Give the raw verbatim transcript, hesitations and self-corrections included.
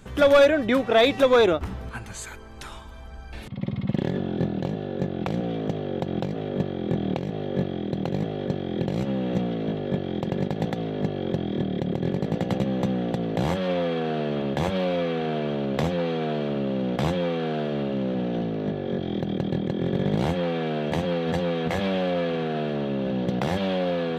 லெஃப்ட்ல போயிரும், டியூக் ரைட்ல போயிரும். அந்த சத்தம்